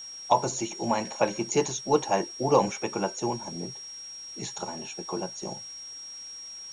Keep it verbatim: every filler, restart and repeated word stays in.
Ob es sich um ein qualifiziertes Urteil oder um Spekulation handelt, ist reine Spekulation.